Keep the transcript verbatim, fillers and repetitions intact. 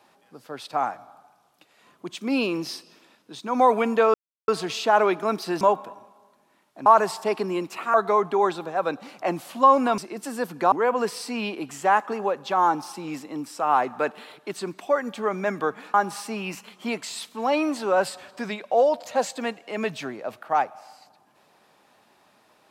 for the first time, which means there's no more windows or shadowy glimpses open. And God has taken the entire doors of heaven and flown them. It's as if God, we're able to see exactly what John sees inside. But it's important to remember, John sees, he explains to us through the Old Testament imagery of Christ.